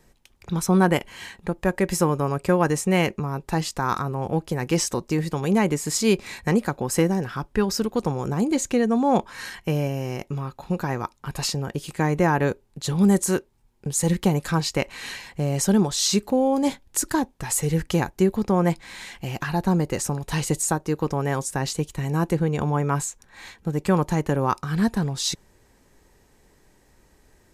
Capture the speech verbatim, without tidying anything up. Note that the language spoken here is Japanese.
まあそんなでろっぴゃくエピソードの今日はですね、まあ大したあの大きなゲストっていう人もいないですし、何かこう盛大な発表をすることもないんですけれども、えー、まあ今回は私の生きがいである情熱、セルフケアに関して、えー、それも思考をね、使ったセルフケアっていうことをね、えー、改めてその大切さっていうことをね、お伝えしていきたいなというふうに思います。ので今日のタイトルは、あなたの思考